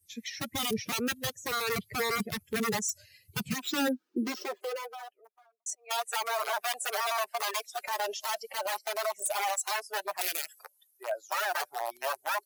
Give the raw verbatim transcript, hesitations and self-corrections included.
Schuppen und Schlamm mitwechseln. Und ich kümmere mich auch darum, dass die Kapsel ein bisschen schöner wird und ein bisschen Geld sammelt. Und auch wenn es dann immer von Elektriker oder Statiker reicht, dann wenigstens einmal das Haus oder die Halle nachguckt. Ja, soll ja doch mal mehr Wort